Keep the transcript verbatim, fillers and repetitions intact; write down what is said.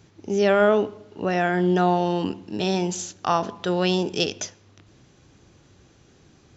There were no means of doing it.